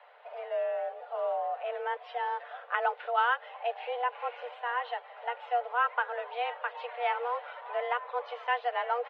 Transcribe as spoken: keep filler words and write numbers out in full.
et le, euh, et le maintien à l'emploi, et puis l'apprentissage, l'accès au droit par le biais particulièrement de l'apprentissage de la langue